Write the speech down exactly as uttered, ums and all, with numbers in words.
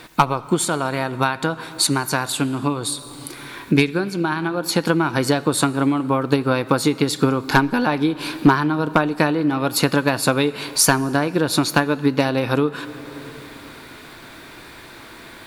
अब कुशल अर्यालबाट समाचार सुन्नुहोस्। वीरगञ्ज महानगर क्षेत्रमा हैजाको संक्रमण बढ्दै गएपछि त्यसको रोकथामका लागि महानगरपालिकाले नगर क्षेत्रका सबै सामुदायिक र संस्थागत विद्यालयहरू